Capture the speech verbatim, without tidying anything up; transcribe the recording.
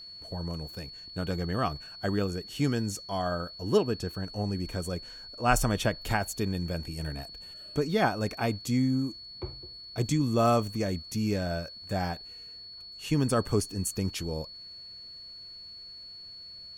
hormonal thing. Now, don't get me wrong. I realize that humans are a little bit different only because, like, last time I checked, cats didn't invent the internet. But yeah, like I do, I do love the idea that humans are post-instinctual.